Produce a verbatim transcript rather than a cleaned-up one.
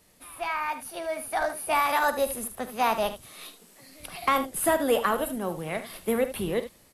Sad. She was so sad. Oh, this is pathetic. And suddenly, out of nowhere, there appeared